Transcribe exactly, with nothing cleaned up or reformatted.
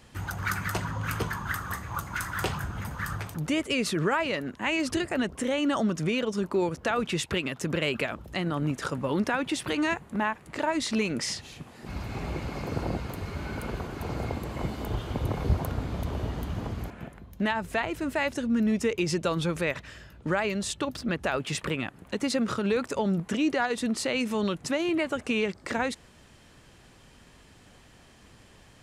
Dit is Ryan. Hij is druk aan het trainen om het wereldrecord touwtjespringen te breken. En dan niet gewoon touwtjespringen, maar kruislinks. Na vijfenvijftig minuten is het dan zover. Ryan stopt met touwtjespringen. Het is hem gelukt om drieduizend zevenhonderdtweeëndertig keer kruis